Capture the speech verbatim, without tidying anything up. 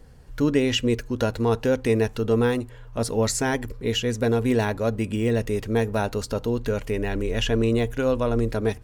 Tud és mit kutat ma a történettudomány az ország és részben a világ addigi életét megváltoztató történelmi eseményekről, valamint a